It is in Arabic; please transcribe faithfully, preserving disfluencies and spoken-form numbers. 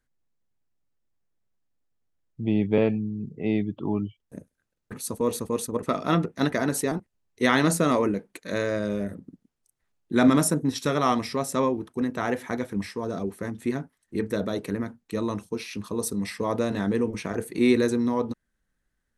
بيبان ايه بتقول؟ صفار صفار صفار. فانا انا كأنس يعني، يعني مثلا اقول لك آه لما مثلا نشتغل على مشروع سوا وتكون انت عارف حاجه في المشروع ده او فاهم فيها، يبدأ بقى يكلمك يلا نخش نخلص المشروع ده نعمله مش عارف ايه، لازم نقعد